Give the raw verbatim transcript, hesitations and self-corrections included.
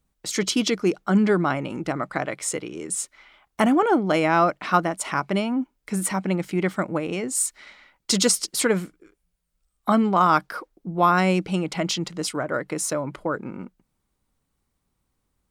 strategically undermining democratic cities. And I want to lay out how that's happening, because it's happening a few different ways, to just sort of unlock why paying attention to this rhetoric is so important.